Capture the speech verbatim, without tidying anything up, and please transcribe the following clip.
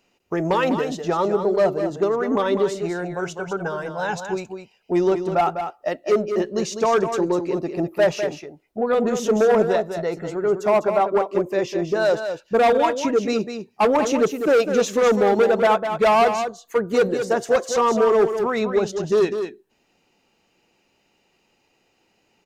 remind us, John the Beloved is going to remind us here in verse number nine. Last week we looked about, at, in, at least started to look into confession. We're going to do some more of that today because we're going to talk about what confession does. But I want you to be, I want you to think just for a moment about God's forgiveness. That's what Psalm one oh three was to do.